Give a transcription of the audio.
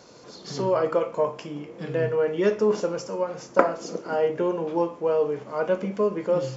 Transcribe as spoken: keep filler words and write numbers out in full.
so I got cocky and then when year two semester one starts I don't work well with other people because